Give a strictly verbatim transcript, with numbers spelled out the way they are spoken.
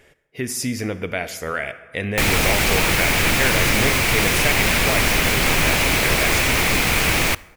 his season of The Bachelorette, and then was also The Bachelor in Paradise. And I think he came in second twice.